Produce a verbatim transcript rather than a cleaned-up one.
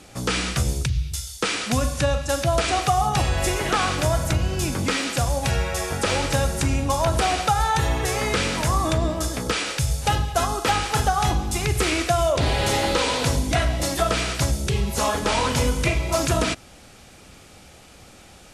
活着像個錯寶，此刻我只願做，做着自我就不必管，得到得不到只知道一秒鐘，現在我要激光中。